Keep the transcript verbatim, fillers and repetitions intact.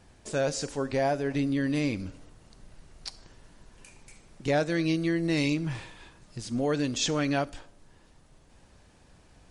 with us if we're gathered in your name. Gathering in your name is more than showing up